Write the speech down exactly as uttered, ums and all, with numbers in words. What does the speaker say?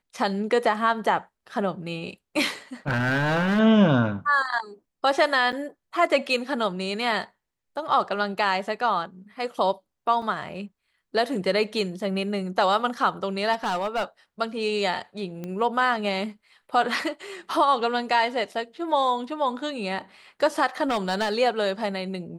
ฉันก็จะห้ามจับขนมนี้ อ่า อ่าเพราะฉะนั้นถ้าจะกินขนมนี้เนี่ยต้องออกกำลังกายซะก่อนให้ครบเป้าหมายแล้วถึงจะได้กินสักนิดนึงแต่ว่ามันขำตรงนี้แหละค่ะว่าแบบบางทีอ่ะหญิงโลภมากไงพอพอออกกำลังกายเสร็จสักชั่วโมงชั่วโมงครึ่งอย่างเงี้ยก็ซัดขนมนั้นอ่ะเรียบเลยภายในหนึ่ง